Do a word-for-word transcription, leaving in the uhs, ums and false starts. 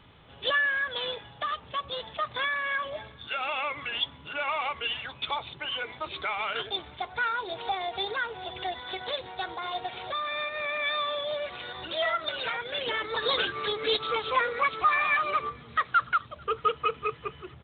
Yummy, that's a pizza pie. Yummy, yummy, you toss me in the sky. A pizza pie is very nice, it's good to take them by the slice. Yummy, yummy, yummy, little pizza from the sky.